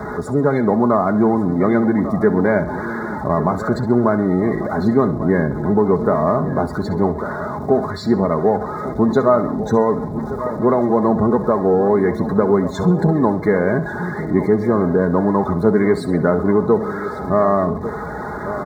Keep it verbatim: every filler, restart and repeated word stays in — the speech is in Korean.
수송장에 너무나 안 좋은 영향들이 있기 때문에 어, 마스크 착용만이 아직은 예, 방법이 없다. 마스크 착용 꼭 하시기 바라고, 문자가 저 돌아온 거 너무 반갑다고 예, 기쁘다고 천 통 넘게 이렇게 해주셨는데 너무너무 감사드리겠습니다. 그리고 또 어,